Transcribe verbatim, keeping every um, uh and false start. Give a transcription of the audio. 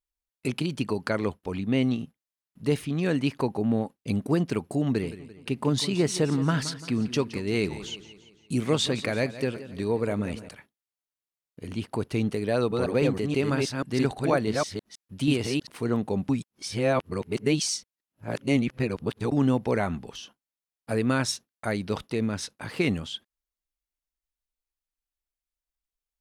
El crítico Carlos Polimeni definió el disco como encuentro cumbre que consigue ser más que un choque de egos y roza el carácter de obra maestra. El disco está integrado por veinte temas, de los cuales diez fueron compuestos pero uno por ambos. Además, hay dos temas ajenos,